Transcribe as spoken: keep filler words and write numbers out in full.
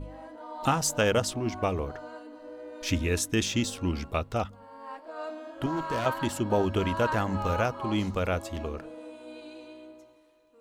Asta era slujba lor. Și este și slujba ta. Tu te afli sub autoritatea împăratului împăraților.